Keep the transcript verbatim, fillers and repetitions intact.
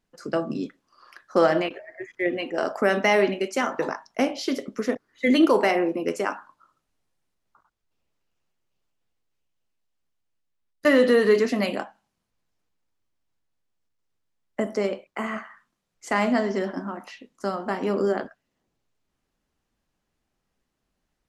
土豆泥和那个就是那个 cranberry 那个酱，对吧？哎，是不是是 lingonberry 那个酱？对对对对对，就是那个。呃，对啊，想一想就觉得很好吃，怎么办？又饿了。